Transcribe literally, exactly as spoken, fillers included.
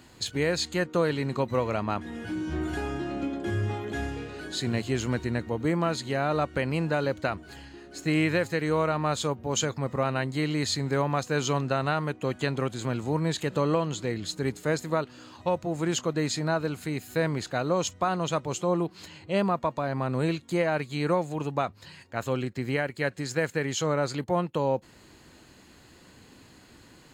ες μπι ες και το ελληνικό πρόγραμμα. Συνεχίζουμε την εκπομπή μας για άλλα πενήντα λεπτά. Στη δεύτερη ώρα μας, όπως έχουμε προαναγγείλει, συνδεόμαστε ζωντανά με το κέντρο της Μελβούρνης και το Lonsdale Street Festival, όπου βρίσκονται οι συνάδελφοι Θέμης Καλός, Πάνος Αποστόλου, Έμα Παπαεμμανουήλ και Αργυρό Βουρδουμπά. Καθ' όλη τη διάρκεια της δεύτερης ώρας, λοιπόν, το